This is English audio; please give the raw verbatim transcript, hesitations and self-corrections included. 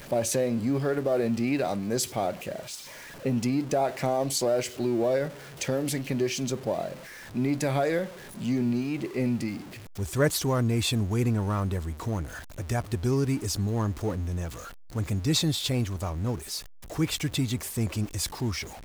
by saying you heard about Indeed on this podcast. Indeed.com slash Blue Wire. Terms and conditions apply. Need to hire? You need Indeed. With threats to our nation waiting around every corner, adaptability is more important than ever. When conditions change without notice, quick strategic thinking is crucial.